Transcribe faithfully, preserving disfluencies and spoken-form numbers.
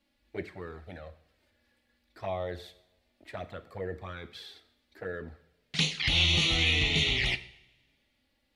which were, you know, cars, chopped up quarter pipes, curb.